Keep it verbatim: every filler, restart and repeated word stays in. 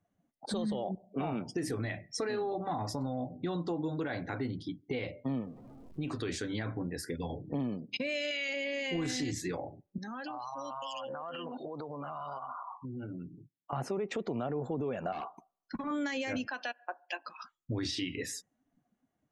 そうそう。うん。ですよね。それをまあ、そのよん等分ぐらいに縦に切って、うん、肉と一緒に焼くんですけど、うん、へー。美味しいですよ。なるほど。なるほどな。うん。あ、それちょっとなるほどやな。そんなやり方だったか。美味しいです。